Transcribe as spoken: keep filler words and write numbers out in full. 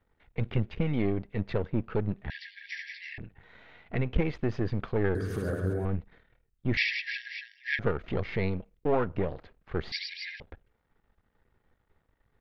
and continued until he couldn't. And in case this isn't clear for everyone, you should never feel shame or guilt for sleep.